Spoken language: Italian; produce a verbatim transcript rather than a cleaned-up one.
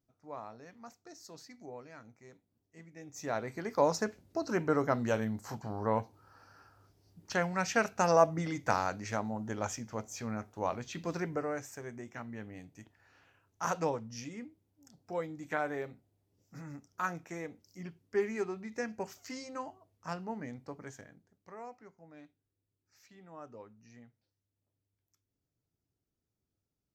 attuale, ma spesso si vuole anche evidenziare che le cose potrebbero cambiare in futuro. C'è una certa labilità, diciamo, della situazione attuale, ci potrebbero essere dei cambiamenti. Ad oggi può indicare anche il periodo di tempo fino al momento presente, proprio come fino ad oggi.